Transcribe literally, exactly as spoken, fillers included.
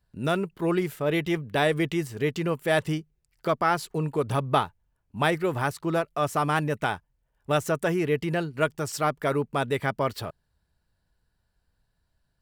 Nonproliferative diabetes retinopathy कपास उनको धब्बा, माइक्रोभास्कुलर असामान्यता वा सतही रेटिनल रक्तस्रावका रूपमा देखा पर्छ।